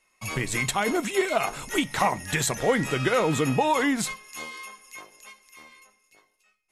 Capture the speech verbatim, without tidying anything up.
Busy time of year. We can't disappoint the girls and boys.